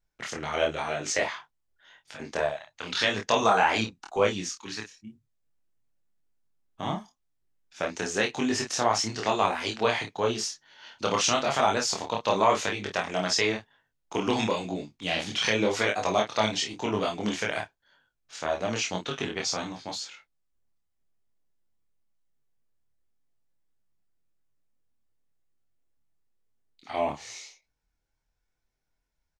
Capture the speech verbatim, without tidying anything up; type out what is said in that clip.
في ال على ال على الساحة، فأنت أنت متخيل تطلّع لعيب كويس كل ست سنين؟ آه، فأنت إزاي كل ست، سبع سنين تطلّع لعيب واحد كويس؟ ده برشلونة اتقفل عليها الصفقات، طلّعوا الفريق بتاع لاماسيا كلّهم بقوا نجوم، يعني أنت متخيل لو فرقة طلّعت قطاع الناشئين كلّه بقى نجوم الفرقة؟ فده مش منطقي اللي بيحصل هنا في مصر. آه.